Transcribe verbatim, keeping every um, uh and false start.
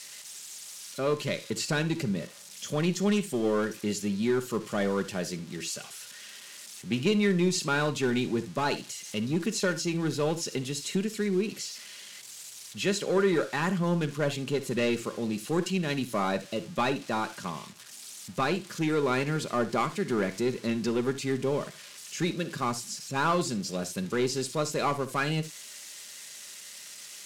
Okay, it's time to commit. twenty twenty-four is the year for prioritizing yourself. Begin your new smile journey with Byte, and you could start seeing results in just two to three weeks. Just order your at-home impression kit today for only fourteen ninety-five at byte dot com. Byte clear aligners are doctor-directed and delivered to your door. Treatment costs thousands less than braces, plus they offer finance.